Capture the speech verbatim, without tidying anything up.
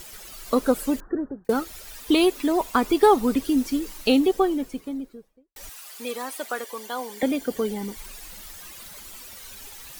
ఒక ఫుడ్ క్రిటిక్గా ప్లేట్లో అతిగా ఉడికించి ఎండిపోయిన చికెన్ని చూస్తే నిరాశపడకుండా ఉండలేకపోయాను.